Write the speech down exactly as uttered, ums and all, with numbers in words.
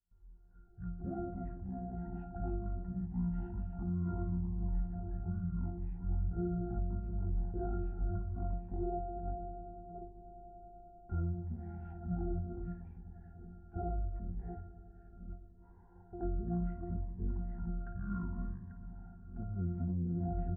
Vuestro juicio quiere como drogas